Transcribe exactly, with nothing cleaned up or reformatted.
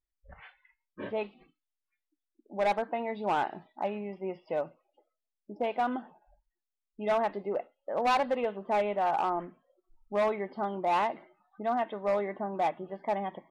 You take whatever fingers you want. I use these two. You take them. You don't have to do it. A lot of videos will tell you to um, roll your tongue back. You don't have to roll your tongue back. You just kind of have to